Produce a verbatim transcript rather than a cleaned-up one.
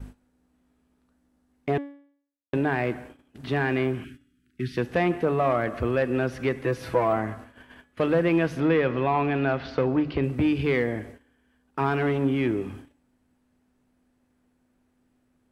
And tonight, Johnny, is to thank the Lord for letting us get this far, for letting us live long enough so we can be here honoring you